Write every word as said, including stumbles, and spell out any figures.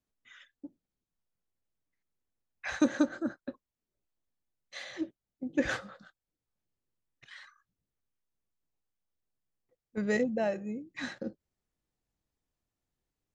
Então, verdade.